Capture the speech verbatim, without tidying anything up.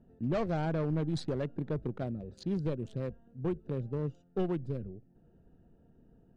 Lloga ara una bici elèctrica trucant al sis zero set vuit tres dos u vuit zero.